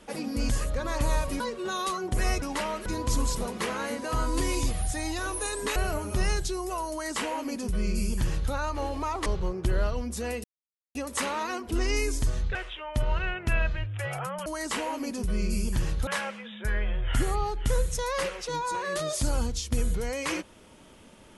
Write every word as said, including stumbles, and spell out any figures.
Gonna have you long, baby, walking too slow, grind on me. See, I'm the girl that you always want me to be. Climb on my rope, and girl, take your time, please. That you want and everything I always want me to be. Have you saying you're contagious? Touch me, babe.